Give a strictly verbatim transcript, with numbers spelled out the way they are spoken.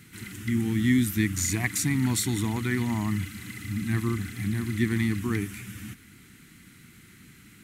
He will use the exact same muscles all day long and never, and never give any a break.